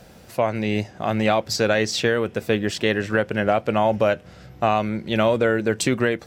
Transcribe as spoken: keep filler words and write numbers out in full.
on the on the opposite ice here with the figure skaters ripping it up and all, but um, you know, they're they're two great